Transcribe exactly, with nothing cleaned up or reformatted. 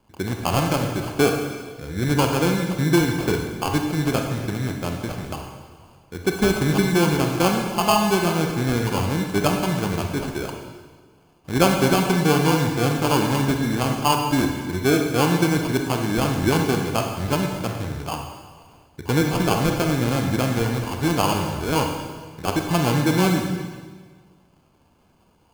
그는 바람이라는 뜻이고 유니버설은 중도인스, 아비친드 같은 기능이 있다는 뜻입니다. 특히 중심보험이란 건 사망보장을 진행으로 하는 대장성보험이라는 뜻이고요. 이런 대장성보험은 보험사가 운영되기 위한 사업비 그리고 보험금을 지급하기 위한 위험보험보다 굉장히 비싼 편입니다. 저는 사실 안내장이면 이런 내용은 자주 나와 있는데요. 납입한 원금은